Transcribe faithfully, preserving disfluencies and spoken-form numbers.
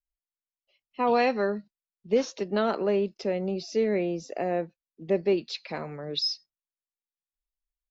However, this did not lead to a new series of "The Beachcombers".